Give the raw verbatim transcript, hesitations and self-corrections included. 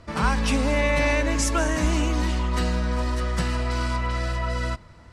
I can't explain.